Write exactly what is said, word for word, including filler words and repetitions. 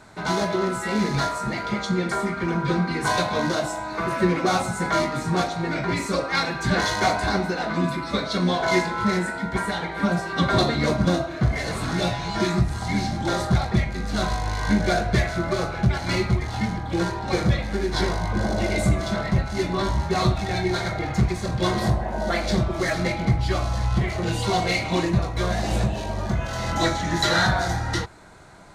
I love doing the same and nuts. Now catch me, I'm sleeping, I'm dumb, being stuff I lust. It's been a while since I gave this much, man, I've been so out of touch. About times that I lose the clutch, I'm all ears and plans that keep us out of cuffs. I'm calling your pup, man, that's enough. Business as usual, stop acting tough. You got it back for real, not made for the cubicle, but back for the jump. You ain't seen me trying to help you along. Y'all looking at me like I've been taking some bumps. Like Trump where I'm making you jump. Came from the slum, ain't holding no guns. What you decide?